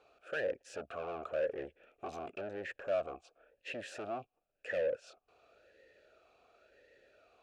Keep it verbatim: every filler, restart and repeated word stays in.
"Fred," said Pauline quietly, "is an English province. Chief city, Kellis."